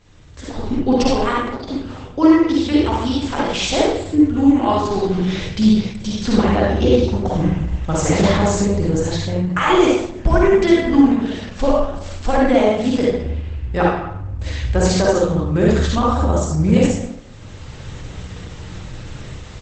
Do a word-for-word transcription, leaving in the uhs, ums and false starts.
Und ich will auf jeden Fall die schönsten Blumen aussuchen, die, die zu meiner Beerdigung kommen. Was für ein Haus wird dir das erstellen? Alles bunte Blumen von, von der Wiese. Ja, das ist das, was du noch möchtest machen, was du müsst.